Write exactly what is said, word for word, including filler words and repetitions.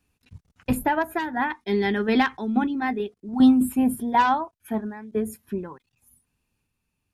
Está basada en la novela homónima de Wenceslao Fernández Flórez.